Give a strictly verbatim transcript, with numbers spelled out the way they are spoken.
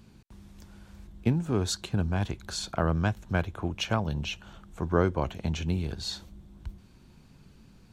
Inverse kinematics are a mathematical challenge for robot engineers.